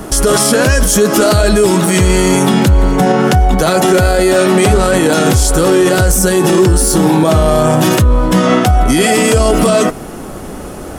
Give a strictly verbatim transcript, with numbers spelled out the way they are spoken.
Что шепчет о любви, такая милая, что я сойду с ума. Ее по...